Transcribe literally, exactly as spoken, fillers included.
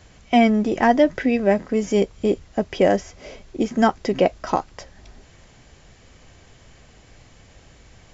and the other prerequisite, IT appears, is not to get caught